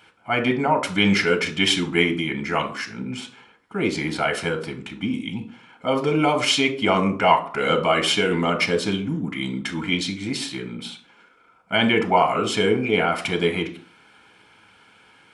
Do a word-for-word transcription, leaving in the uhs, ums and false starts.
I did not venture to disobey the injunctions, crazy as I felt them to be, of the lovesick young doctor by so much as alluding to his existence, and it was only after they had